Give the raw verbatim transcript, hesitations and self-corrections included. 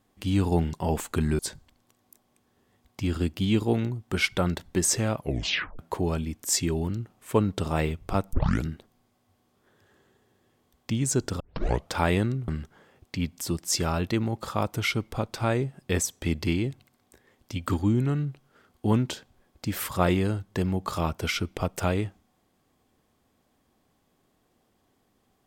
Regierung aufgelöst. Die Regierung bestand bisher aus einer Koalition von drei Parteien. Diese drei Parteien waren die Sozialdemokratische Partei S P D, die Grünen und die Freie Demokratische Partei